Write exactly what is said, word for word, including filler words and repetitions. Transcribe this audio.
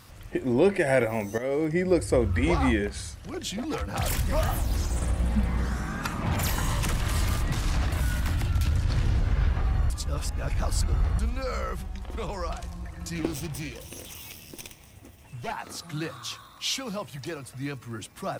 Look at him, bro. He looks so devious. Wow. Where'd you learn how to do? Just got how slow. The nerve. All right. Deal's the deal. That's Glitch. She'll help you get onto the Emperor's private